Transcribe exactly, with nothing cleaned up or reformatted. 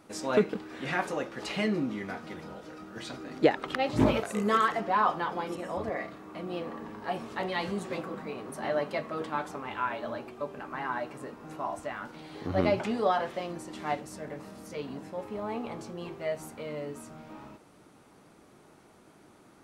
It's like you have to like pretend you're not getting older or something. Yeah. Can I just say it's not about not wanting to get older. I mean, I I mean I use wrinkle creams. I like get Botox on my eye to like open up my eye because it falls down. Mm-hmm. Like I do a lot of things to try to sort of stay youthful feeling, and to me this is